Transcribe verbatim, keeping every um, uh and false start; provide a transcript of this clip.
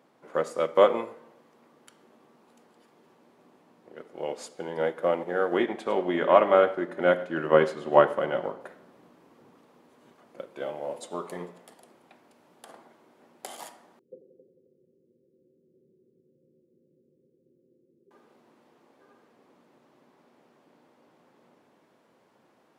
Press that button. You get the little spinning icon here. Wait until we automatically connect to your device's Wi-Fi network. Put that down while it's working.